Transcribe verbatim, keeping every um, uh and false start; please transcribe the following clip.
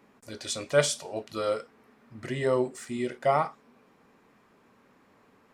Dit is een test op de Brio vier K.